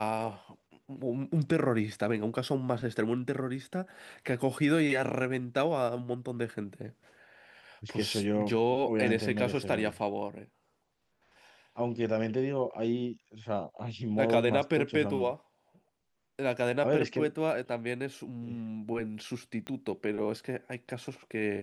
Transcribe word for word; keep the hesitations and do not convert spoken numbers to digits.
a un, un terrorista, venga, un caso aún más extremo, un terrorista que ha cogido y ha reventado a un montón de gente. Es que eso Pues yo, yo en obviamente, ese caso merece estaría a menos. favor, ¿eh? Aunque también te digo, hay, o sea, hay La modos cadena más tochos. am- perpetua, la A cadena ver, es que perpetua eh, también es un buen sustituto, pero es que hay casos que